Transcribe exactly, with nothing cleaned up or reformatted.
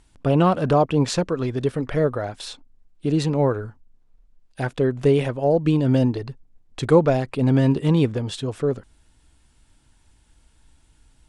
by not adopting separately the different paragraphs, it is in order, after they have all been amended, to go back and amend any of them still further.